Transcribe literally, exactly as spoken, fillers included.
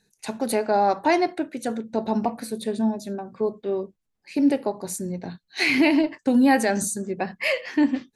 자꾸 제가 파인애플 피자부터 반박해서 죄송하지만 그것도 힘들 것 같습니다. 동의하지 않습니다.